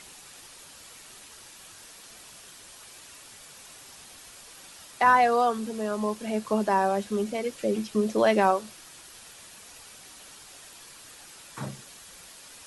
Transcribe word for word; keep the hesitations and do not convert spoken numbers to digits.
Ah, eu amo também o Amor pra Recordar. Eu acho muito interessante, muito legal.